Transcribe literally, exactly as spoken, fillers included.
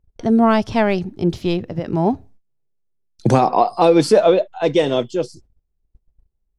the Mariah Carey interview a bit more? Well, I, I was I, again. I've just